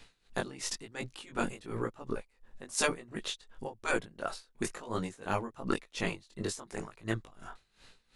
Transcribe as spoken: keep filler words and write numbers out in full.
At least it made Cuba into a republic, and so enriched or burdened us with colonies that our republic changed into something like an empire.